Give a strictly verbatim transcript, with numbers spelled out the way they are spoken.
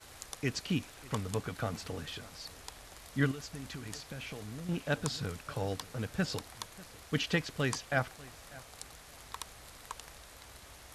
It's Keith from the Book of Constellations. You're listening to a special mini episode called An Epistle, which takes place after